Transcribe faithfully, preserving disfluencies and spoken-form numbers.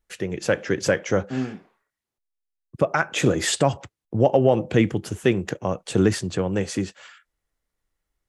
et cetera, et cetera. Mm. But actually, stop. What I want people to think, uh, to listen to on this is,